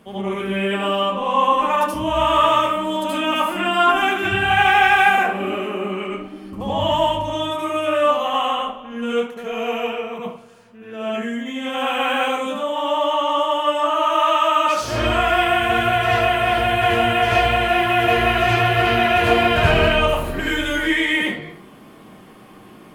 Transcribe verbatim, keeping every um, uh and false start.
Ordine laboratoire monte la flamme claire, comprendra le cœur, la lumière dans la chair. Plus de lui,